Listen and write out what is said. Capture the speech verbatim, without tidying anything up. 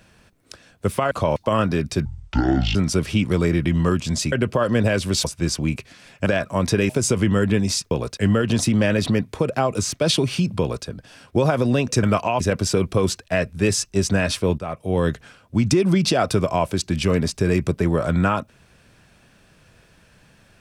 The fire call responded to dozens of heat-related emergency. The department has responded this week, and that on today's Office of Emergency Bulletin, Emergency Management put out a special heat bulletin. We'll have a link to the office episode post at this is nashville dot org. We did reach out to the office to join us today, but they were not